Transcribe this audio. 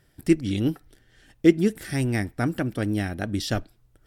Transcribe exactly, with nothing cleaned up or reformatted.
tiếp diễn. Ít nhất hai nghìn tám trăm tòa nhà đã bị sập.